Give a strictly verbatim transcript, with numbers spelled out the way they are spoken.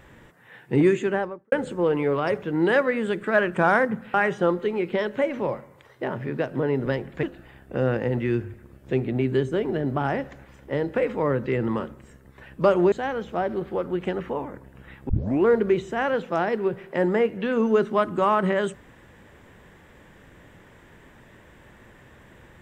And you should have a principle in your life to never use a credit card to buy something you can't pay for. Yeah, if you've got money in the bank to pay it, uh, and you think you need this thing, then buy it and pay for it at the end of the month. But we're satisfied with what we can afford. We learn to be satisfied with, and make do with what God has